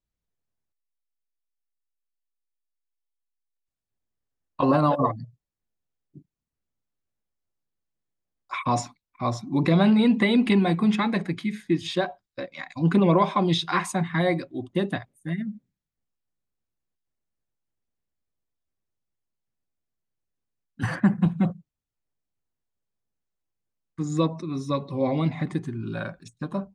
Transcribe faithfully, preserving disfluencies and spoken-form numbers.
الله ينور عليك. حصل حصل. وكمان انت يمكن ما يكونش عندك تكييف في الشقه، يعني ممكن المروحه مش احسن حاجه وبتتعب، فاهم. بالظبط بالظبط. هو عموما حته ال- الشتا